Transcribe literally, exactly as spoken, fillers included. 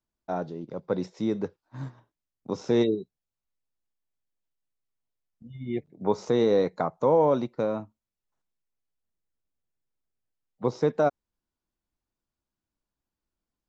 Cidade aí, Aparecida. Você, e você é católica? Você tá,